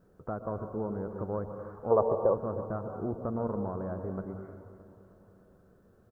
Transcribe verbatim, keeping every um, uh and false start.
tai kausituomio, jotka voi olla sitten osa sitä uutta normaalia esimerkiksi.